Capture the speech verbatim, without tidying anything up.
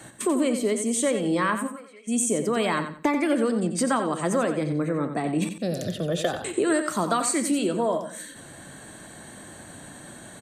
付费学习摄影呀，付费学习写作呀。但是这个时候你知道我还做了一件什么事吗，百丽？嗯，什么事？因为考到市区以后